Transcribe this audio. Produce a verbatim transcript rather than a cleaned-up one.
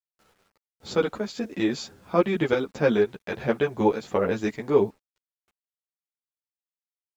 So the question is, how do you develop talent and have them go as far as they can go?